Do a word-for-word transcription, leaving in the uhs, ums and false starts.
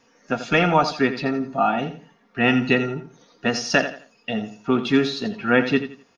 The film was written by Brendan Bissett and produced and directed